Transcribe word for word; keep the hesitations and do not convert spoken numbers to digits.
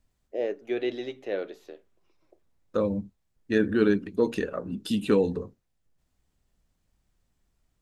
Evet, görelilik teorisi. Tamam. Gö- Görevlilik. Okey abi. iki iki oldu.